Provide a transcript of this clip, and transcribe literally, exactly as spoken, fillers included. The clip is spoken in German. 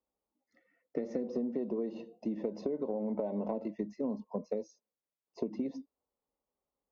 Deshalb sind wir durch die Verzögerungen beim Ratifizierungsprozess zutiefst